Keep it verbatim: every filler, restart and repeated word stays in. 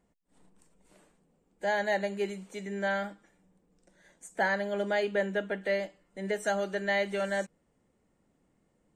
താൻ അലങ്കരിച്ചിരുന്ന സ്ഥാനങ്ങളുമായി ബന്ധപ്പെട്ട് നിന്റെ സഹോദരനായ ജോനാഥാൻ